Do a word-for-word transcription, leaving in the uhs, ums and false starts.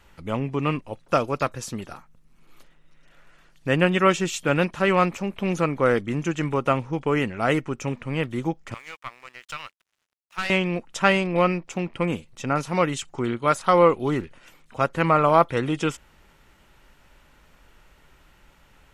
명분은 없다고 답했습니다. 내년 일월 실시되는 타이완 총통선거의 민주진보당 후보인 라이 부총통의 미국 경유 방문 일정은 차잉, 차잉원 총통이 지난 삼월 이십구일과 사월 오일 과테말라와 벨리즈